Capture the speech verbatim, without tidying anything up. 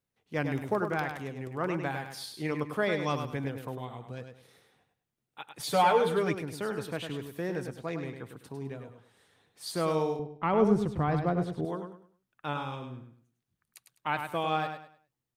You got a new quarterback, you have new running backs. You know, McCray and Love have been there for a while, but so I was really concerned, especially with Finn as a playmaker for Toledo. So I wasn't surprised by the score. Um, I thought